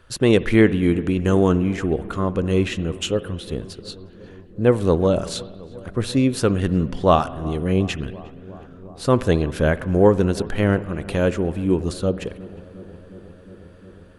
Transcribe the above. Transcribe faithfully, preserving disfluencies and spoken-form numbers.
This may appear to you to be no unusual combination of circumstances. Nevertheless, I perceive some hidden plot in the arrangement. Something, in fact, more than is apparent on a casual view of the subject.